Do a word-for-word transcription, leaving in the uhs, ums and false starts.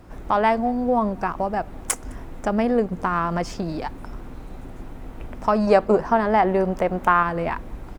ตอนแรกง่วงๆกะว่าแบบจะไม่ลืมตามาฉี่อ่ะพอเหยียบอึเท่านั้นแหละลืมเต็มตาเลยอ่ะ